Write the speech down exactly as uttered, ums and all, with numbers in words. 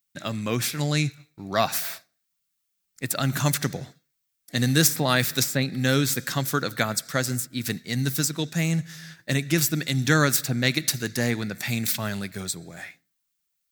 emotionally rough. It's uncomfortable. And in this life, the saint knows the comfort of God's presence even in the physical pain, and it gives them endurance to make it to the day when the pain finally goes away.